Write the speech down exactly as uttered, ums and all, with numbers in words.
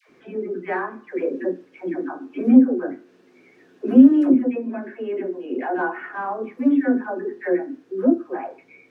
exacerbate the potential problems in mental work. We need to think more creatively about how to ensure public servants look like